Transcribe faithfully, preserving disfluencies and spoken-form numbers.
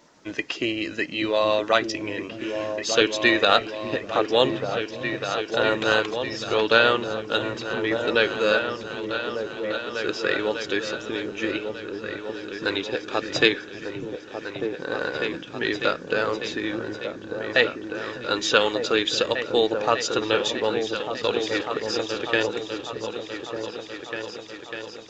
the key that you are writing in. So to do that, hit pad one, and then scroll down and move the note there. So say you want to do something in G, and then you'd hit pad two, and move that down to A, and so on until you've set up all the pads to the notes you want. So I'll just click set it again.